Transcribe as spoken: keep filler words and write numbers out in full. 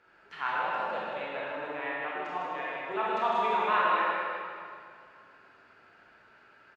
ถามว่าถ้าเกิดตัวเองแบบทำยังไงรับผิดชอบยังไงคุณรับผิดชอบชีวิตทางบ้านเลยนะ